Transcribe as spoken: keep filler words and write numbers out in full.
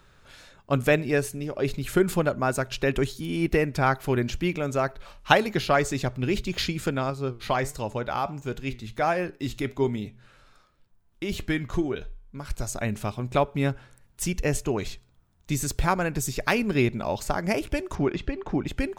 Und wenn ihr es nicht, euch nicht fünfhundert Mal sagt, stellt euch jeden Tag vor den Spiegel und sagt, heilige Scheiße, ich habe eine richtig schiefe Nase, scheiß drauf, heute Abend wird richtig geil, ich gebe Gummi. Ich bin cool. Macht das einfach und glaubt mir, zieht es durch. Dieses permanente sich einreden auch, sagen, hey, ich bin cool, ich bin cool, ich bin